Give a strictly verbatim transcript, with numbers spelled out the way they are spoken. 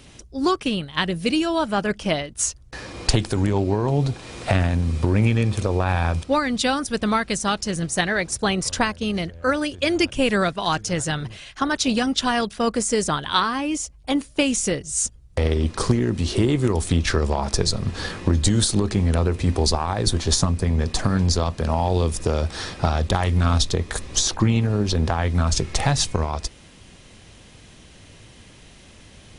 looking at a video of other kids. Take the real world and bring it into the lab. Warren Jones with the Marcus Autism Center explains tracking an early indicator of autism, how much a young child focuses on eyes and faces. A clear behavioral feature of autism, reduce looking at other people's eyes, which is something that turns up in all of the uh, diagnostic screeners and diagnostic tests for autism.